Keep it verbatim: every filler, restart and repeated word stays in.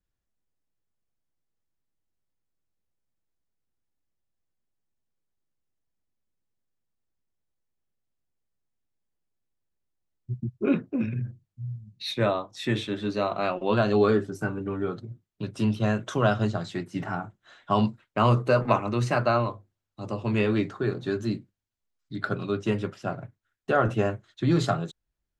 是啊，确实是这样。哎呀，我感觉我也是三分钟热度。那今天突然很想学吉他，然后然后在网上都下单了，然后到后面又给退了，觉得自己也可能都坚持不下来。第二天就又想着。